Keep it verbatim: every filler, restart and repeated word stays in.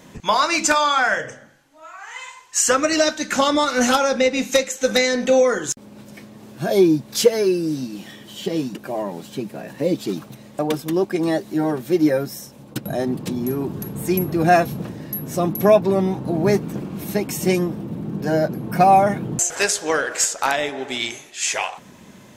Mommy Tard! What? Somebody left a comment on how to maybe fix the van doors. Hey, Shay. Shay, Carl. Shay, hey, Shay. I was looking at your videos and you seem to have some problem with fixing the car. If this works, I will be shocked.